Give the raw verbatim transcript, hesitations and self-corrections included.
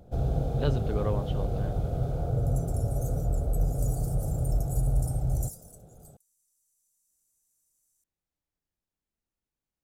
لازم تجربها ان شاء الله يعني.